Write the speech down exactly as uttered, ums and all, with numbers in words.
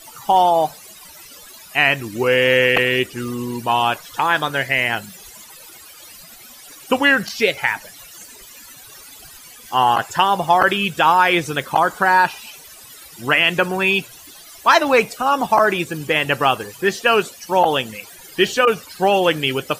call and way too much time on their hands. The weird shit happens. Uh, Tom Hardy dies in a car crash randomly. By the way, Tom Hardy's in Band of Brothers. This show's trolling me. This show's trolling me with the